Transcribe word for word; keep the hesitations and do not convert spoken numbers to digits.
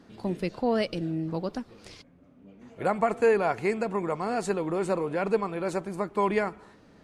con FECODE en Bogotá. Gran parte de la agenda programada se logró desarrollar de manera satisfactoria